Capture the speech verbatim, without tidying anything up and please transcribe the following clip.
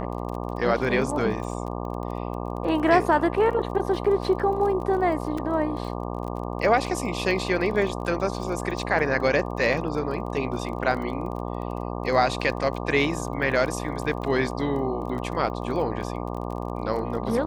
Eu adorei os dois. É engraçado que as pessoas criticam muito, né, esses dois. Eu acho que assim, Shang-Chi eu nem vejo tantas pessoas criticarem, né? Agora Eternos eu não entendo, assim, pra mim, eu acho que é top três melhores filmes depois do, do Ultimato, de longe, assim. Não, não consigo